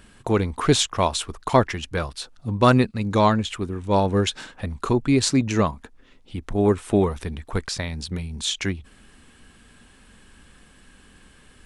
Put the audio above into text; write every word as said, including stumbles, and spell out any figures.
according crisscrossed with cartridge belts, abundantly garnished with revolvers, and copiously drunk, he poured forth into Quicksand's main street.